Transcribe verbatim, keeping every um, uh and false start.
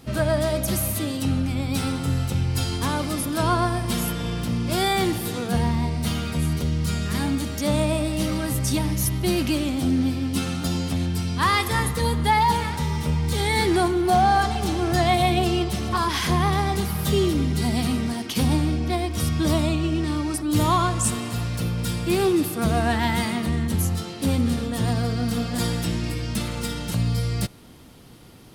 Birds were singing, I was lost in France, and the day was just beginning. I just stood there in the morning rain. I had a feeling I can't explain. I was lost in France, in love.